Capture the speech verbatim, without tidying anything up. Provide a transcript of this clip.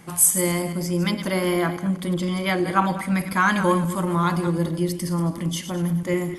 così, mentre appunto ingegneria, il ramo più meccanico o informatico per dirti sono principalmente